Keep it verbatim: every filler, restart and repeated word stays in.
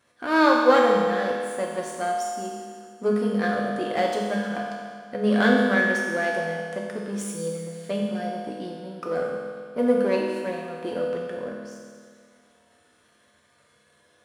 Ah, what a night, said Veslovsky, looking out at the edge of the hut and the unharnessed wagonette that could be seen in the faint light of the evening glow in the great frame of the open doors.